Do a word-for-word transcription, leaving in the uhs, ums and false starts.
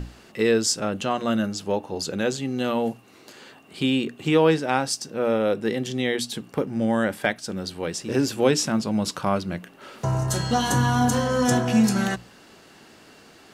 is uh, John Lennon's vocals, and as you know, he he always asked uh, the engineers to put more effects on his voice. His voice sounds almost cosmic.